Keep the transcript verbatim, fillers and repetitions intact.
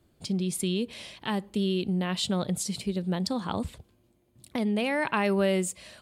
D C at the National Institute of Mental Health. And there I was